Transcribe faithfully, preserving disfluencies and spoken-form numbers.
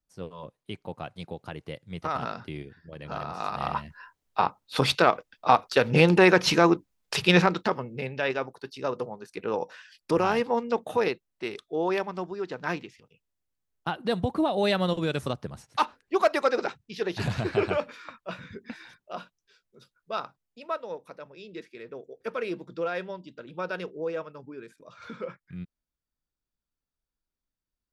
そういっこかにこ借りて見てたっていう思い出がありますね。ああ、そしたら、あ、じゃあ年代が違う、関根さんと多分年代が僕と違うと思うんですけど、ドラえもんの声って大山信代じゃないですよね。あ、でも僕は大山信代で育ってます。あ、よかったよかったよかった。一緒だ一緒だ。あ、まあ、今の方もいいんですけれど、やっぱり僕ドラえもんって言ったらいまだに大山信代ですわ。うん